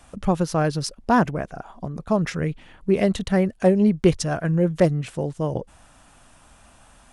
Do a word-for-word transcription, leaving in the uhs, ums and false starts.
prophesies us bad weather. On the contrary, we entertain only bitter and revengeful thoughts.